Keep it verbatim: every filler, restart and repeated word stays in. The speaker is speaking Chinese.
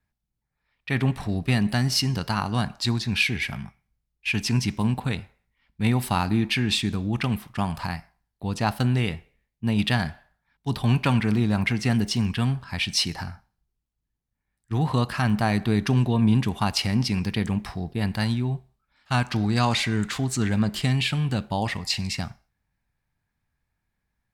这种普遍担心的大乱究竟是什么？是经济崩溃、没有法律秩序的无政府状态、国家分裂、内战、不同政治力量之间的竞争，还是其他？如何看待对中国民主化前景的这种普遍担忧？它主要是出自人们天生的保守倾向。